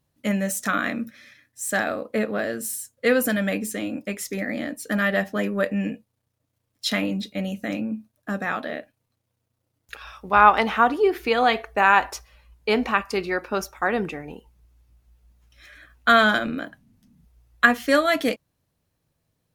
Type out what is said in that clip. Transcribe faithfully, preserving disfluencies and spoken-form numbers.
in this time. So it was, it was an amazing experience, and I definitely wouldn't change anything about it. Wow. And how do you feel like that impacted your postpartum journey? Um, I feel like it